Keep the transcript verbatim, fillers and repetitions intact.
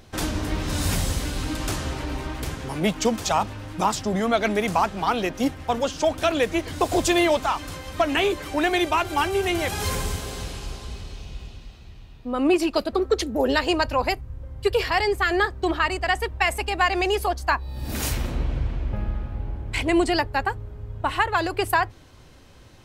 Mummy चुपचाप बाहर studio में अगर मेरी बात मान लेती और वो शो कर लेती तो कुछ नहीं होता, पर नहीं, उन्हें मेरी बात माननी नहीं है। मम्मी जी को तो तुम कुछ बोलना ही मत रोहित, क्योंकि हर इंसान ना तुम्हारी तरह से पैसे के बारे में नहीं सोचता। पहले मुझे लगता था बाहर वालों के साथ